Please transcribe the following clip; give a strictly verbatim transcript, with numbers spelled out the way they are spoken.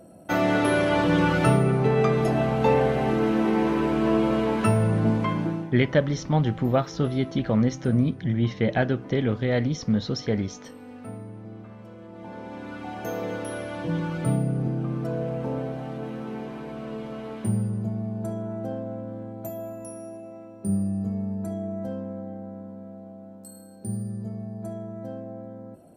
L'établissement du pouvoir soviétique en Estonie lui fait adopter le réalisme socialiste.